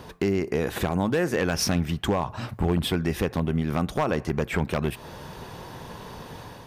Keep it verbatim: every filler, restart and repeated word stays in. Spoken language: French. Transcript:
Et Fernandez, elle a cinq victoires pour une seule défaite en deux mille vingt-trois. Elle a été battue en quart de finale.